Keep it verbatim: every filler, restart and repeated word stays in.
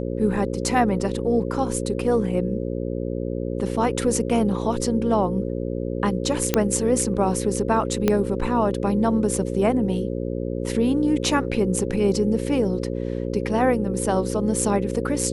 who had determined at all cost to kill him. The fight was again hot and long, and just when Sir Isumbras was about to be overpowered by numbers of the enemy, three new champions appeared in the field, declaring themselves on the side of the Christians.